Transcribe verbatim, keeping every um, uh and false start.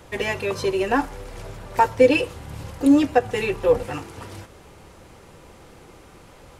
റെഡിയാക്കി വെച്ചിരിക്കുന്ന പത്തിരി കുഞ്ഞിപ്പത്തിരി ഇട്ട് കൊടുക്കണം.